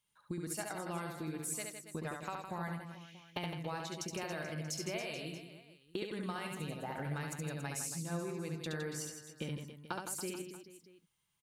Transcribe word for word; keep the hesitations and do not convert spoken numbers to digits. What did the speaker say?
We would set our alarms, we would sit with our popcorn and watch it together. And today, it reminds me of that. It reminds me of my snowy winters in upstate